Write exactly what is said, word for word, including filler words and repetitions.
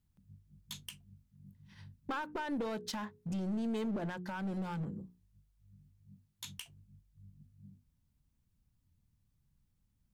Kpakpando ọcha dị n'ime mgbanaka anụnụ anụnụ.